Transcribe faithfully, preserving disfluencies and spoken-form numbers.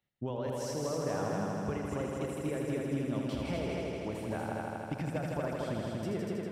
Well, it's slow down, but it's like, it's the idea of being okay with that, because that's what I keep to do.